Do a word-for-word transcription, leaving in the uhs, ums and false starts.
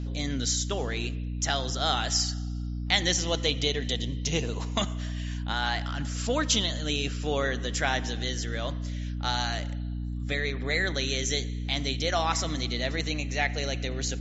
in the story tells us, and this is what they did or didn't do. uh, unfortunately for the tribes of Israel, uh, very rarely is it, and they did awesome and they did everything exactly like they were supposed to.